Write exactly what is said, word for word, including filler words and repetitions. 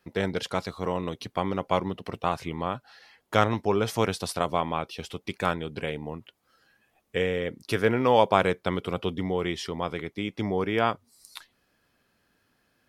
contenders κάθε χρόνο και πάμε να πάρουμε το πρωτάθλημα, κάνουν πολλές φορές τα στραβά μάτια στο τι κάνει ο Draymond. Ε, και δεν εννοώ απαραίτητα με το να τον τιμωρήσει η ομάδα, γιατί η τιμωρία